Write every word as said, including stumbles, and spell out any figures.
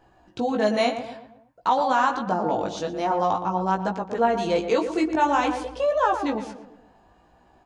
né? Ao lado da loja, né? Ao, ao lado da papelaria. Eu fui pra lá e fiquei lá, falei,